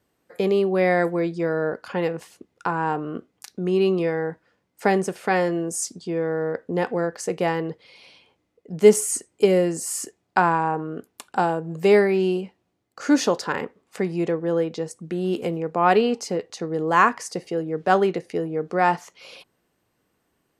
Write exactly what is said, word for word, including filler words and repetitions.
anywhere where you're kind of um, meeting your friends of friends, your networks again, this is um, a very crucial time for you to really just be in your body, to, to relax, to feel your belly, to feel your breath.